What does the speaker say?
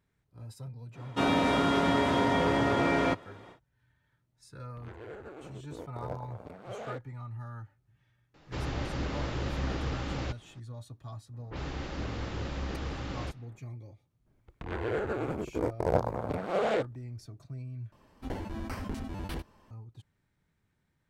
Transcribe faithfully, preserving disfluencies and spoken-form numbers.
uh, Sunglow Jungle. So she's just phenomenal. The striping on her is also she's also possible possible jungle, which uh, for being so clean. Uh, with the